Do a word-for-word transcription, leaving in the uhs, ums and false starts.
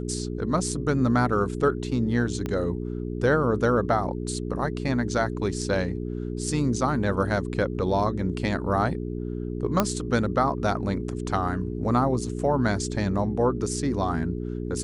thoughts. It must have been the matter of thirteen years ago, there or thereabouts, but I can't exactly say, seeing's I never have kept a log and can't write. But must have been about that length of time, when I was a foremast hand on board the Sea Lion, as